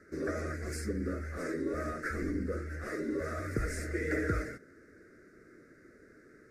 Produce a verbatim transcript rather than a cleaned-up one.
aslında Allah kanımda Allah tasbih.